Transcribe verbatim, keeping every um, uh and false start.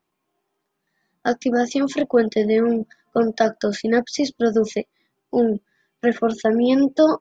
Activación frecuente de un contacto sinapsis produce un reforzamiento